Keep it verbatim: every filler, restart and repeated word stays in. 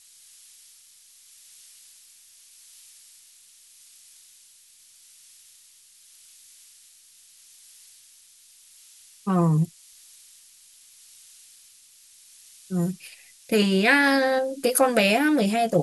Ờ. Ừ. Thì á, cái con bé mười hai tuổi